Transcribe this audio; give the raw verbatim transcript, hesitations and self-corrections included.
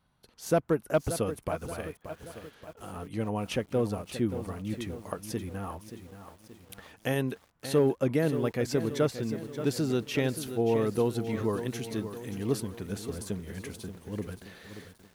Separate episodes, by the way. Uh, you're going to want to check those out, too, over on YouTube, Art City Now. And so, again, like I said with Justin, this is a chance for those of you who are interested, and you're listening to this, so I assume you're interested a little bit.